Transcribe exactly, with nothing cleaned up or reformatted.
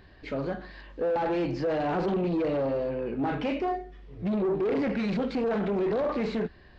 La vez a somia marchetta, vingo bene, per i suoi cinquanta vedotti,